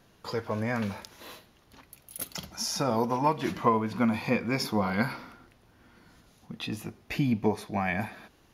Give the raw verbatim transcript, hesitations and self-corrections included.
clip on the end. So the logic probe is going to hit this wire, which is the P bus wire,